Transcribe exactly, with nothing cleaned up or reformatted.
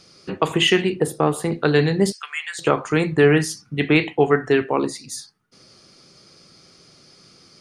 Officially espousing a Leninist communist doctrine, there is debate over their policies.